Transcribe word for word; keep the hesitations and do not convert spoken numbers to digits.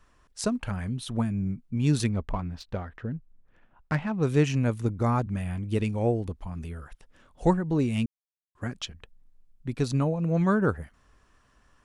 Sometimes, when musing upon this doctrine, I have a vision of the God-man getting old upon the earth, horribly angry and wretched, because no one will murder him.